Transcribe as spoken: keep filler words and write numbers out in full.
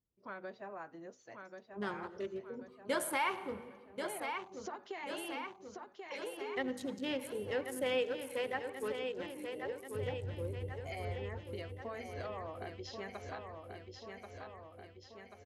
Com água gelada, deu certo. Com água gelada. Não, não acredito. Deu certo? Deu certo? Só que aí, deu certo? Só que aí. Eu não te disse? Eu sei, eu sei das coisas. Eu sei das coisas. É, minha filha. Pois, ó, a bichinha tá falando. A bichinha tá falando. A bichinha tá